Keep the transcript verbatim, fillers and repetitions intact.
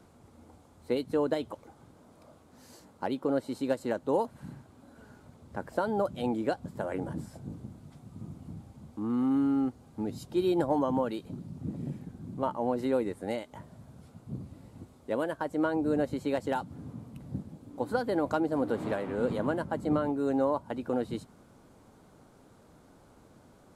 成長太鼓、有子の獅子頭とたくさんの縁起が伝わります。うーん、虫切りのお守り、まあ面白いですね。山名八幡宮の獅子頭、子育ての神様と知られる山名八幡宮の有子の獅子